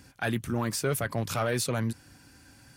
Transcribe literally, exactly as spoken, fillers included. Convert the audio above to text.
aller plus loin que ça. Fait qu'on travaille sur la musique.